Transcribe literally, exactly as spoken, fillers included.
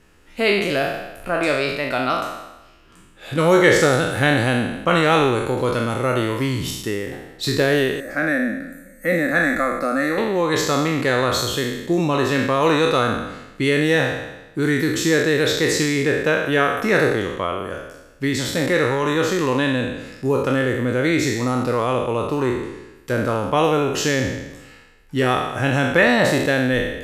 henkilö Radio Viihteen kannalta? No oikeastaan hän, hän pani alulle koko tämän radioviihteen. Sitä ei, hänen, ennen hänen kauttaan ei ollut oikeastaan minkäänlaista se kummallisempaa. Oli jotain pieniä yrityksiä tehdä sketsiviihdettä ja tietokilpailuja. Viisasten kerho oli jo silloin ennen vuotta neljäkymmentäviisi, kun Antero Alpola tuli tämän talon palvelukseen. Ja hän pääsi tänne